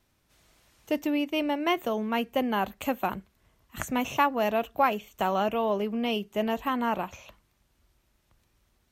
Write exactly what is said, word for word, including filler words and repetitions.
Dydw i ddim yn meddwl mai dyna'r cyfan, achos mae llawer o'r gwaith dal ar ôl i'w wneud yn y rhan arall.